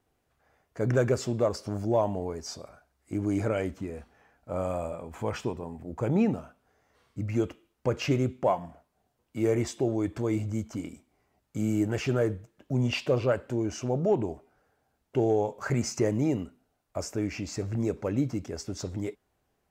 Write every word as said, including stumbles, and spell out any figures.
когда государство вламывается, и вы играете э, во что там, у камина, и бьет по черепам, и арестовывает твоих детей, и начинает уничтожать твою свободу, то христианин, остающийся вне политики, остается вне